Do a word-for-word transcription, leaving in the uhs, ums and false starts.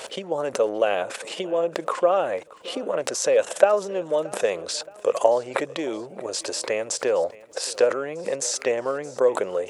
He wanted to laugh, he wanted to cry, he wanted to say a thousand and one things, but all he could do was to stand still, stuttering and stammering brokenly.